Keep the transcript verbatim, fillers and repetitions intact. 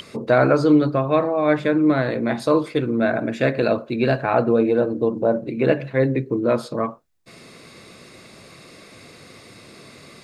وبتاع لازم نطهرها عشان ما, ما يحصلش الم- مشاكل، أو تجيلك عدوى، يجيلك دور برد، يجيلك الحاجات دي كلها الصراحة.